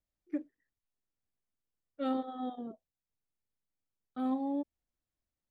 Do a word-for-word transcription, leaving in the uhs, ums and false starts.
어, 어,